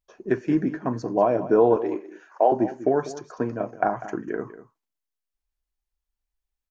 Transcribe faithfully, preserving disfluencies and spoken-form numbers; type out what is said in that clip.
If he becomes a liability, I'll be forced to clean up after you.